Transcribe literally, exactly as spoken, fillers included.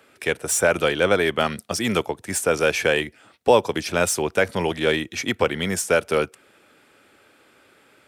kérte szerdai levelében az indokok tisztázásáig Palkovics László technológiai és ipari minisztertől